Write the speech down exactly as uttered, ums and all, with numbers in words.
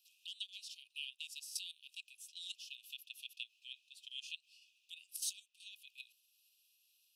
on the racetrack. Now, there's a certain, I think it's literally fifty fifty point distribution, but it's so perfect.